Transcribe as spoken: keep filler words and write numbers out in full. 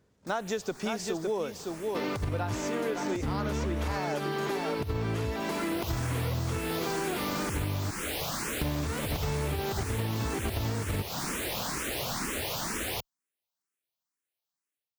Not just a piece, just of, a wood, piece of wood, but I seriously, honestly have. have.